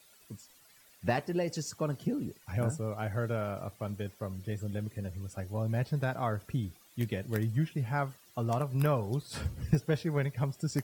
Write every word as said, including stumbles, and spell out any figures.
It's, that delay is just going to kill you. I huh? also, I heard a, a fun bit from Jason Lemkin, and he was like, well, imagine that R F P you get where you usually have a lot of no's, especially when it comes to